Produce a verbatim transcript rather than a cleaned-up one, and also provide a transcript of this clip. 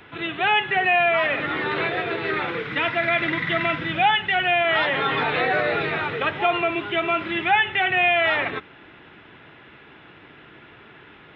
చేతగాని ముఖ్యమంత్రి వెంటనే దత్తమ్మ ముఖ్యమంత్రి వెంటనే